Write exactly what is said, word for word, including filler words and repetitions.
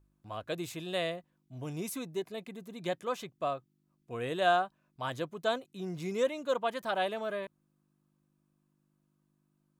म्हाका दिशिल्लें मनीसविद्येंतलें कितें तरी घेतलों शिकपाक, पळयल्या म्हाज्या पुतान इंजिनियरिंग करपाचें थारायलें मरे.